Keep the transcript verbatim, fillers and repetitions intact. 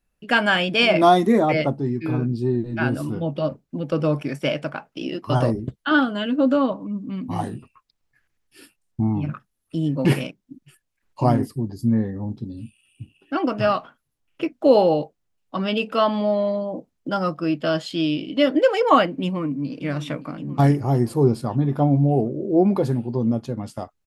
行かないで、ないであったという感じです。あの、元、元同級生とかっていうこと。はい、ああ、なるほど。うんうんうん、はい。うん、いや、いいご経験。はい、うん、そうですね、本当に。なんかじゃあ、結構、アメリカも長くいたし、で、でも今は日本にいらっしゃるから。はい、はい、そうです。アメリカももう大昔のことになっちゃいました。